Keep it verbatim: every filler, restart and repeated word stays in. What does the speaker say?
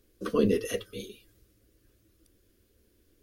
pointed at me.